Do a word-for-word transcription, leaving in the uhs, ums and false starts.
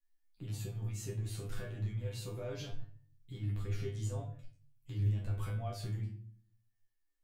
Il se nourrissait de sauterelles et du miel sauvage, et il prêchait disant « Il vient après moi celui